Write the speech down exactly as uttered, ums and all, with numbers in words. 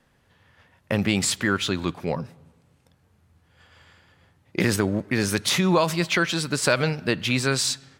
and being spiritually lukewarm. It is the, it is the two wealthiest churches of the seven that Jesus